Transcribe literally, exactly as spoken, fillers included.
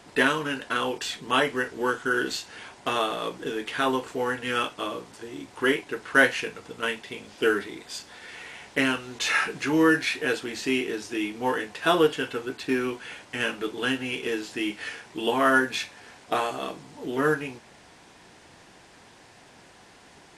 down and out migrant workers uh, in the California of the Great Depression of the nineteen thirties. And George, as we see, is the more intelligent of the two, and Lenny is the large, um, learning